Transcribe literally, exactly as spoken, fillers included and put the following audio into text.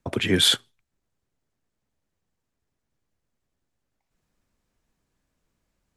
Apple juice.